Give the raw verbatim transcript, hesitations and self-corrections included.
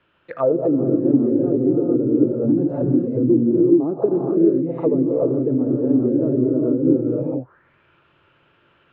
ಅಳತೆ ಮಾಡಿದ ಎಲ್ಲ ದೂರಗಳನ್ನು ಸಾಧಿಸಲು ಆಕಾರಕ್ಕೆ ವಿಮುಖವಾಗಿ ಅಳತೆ ಮಾಡಿದ ಎಲ್ಲ ದೂರಗಳನ್ನು